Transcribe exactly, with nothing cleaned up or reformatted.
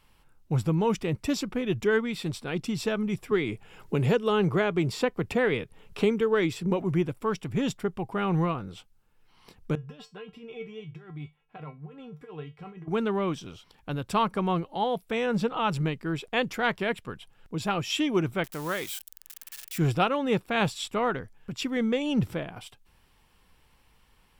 was the most anticipated Derby since nineteen seventy-three, when headline-grabbing Secretariat came to race in what would be the first of his Triple Crown runs. But this nineteen eighty-eight Derby had a winning filly coming to win the Roses, and the talk among all fans and oddsmakers and track experts was how she would affect the race. She was not only a fast starter, but she remained fast.